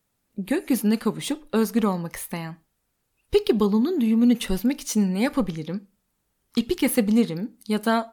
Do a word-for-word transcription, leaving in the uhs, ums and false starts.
Gökyüzüne kavuşup özgür olmak isteyen. Peki balonun düğümünü çözmek için ne yapabilirim? İpi kesebilirim ya da